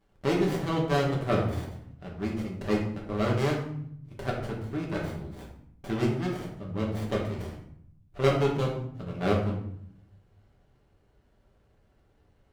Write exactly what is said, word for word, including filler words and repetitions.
They was held down the coast, and reaching Cape Apollonia, he captured three vessels, two English and one Scottish, plundered them, and American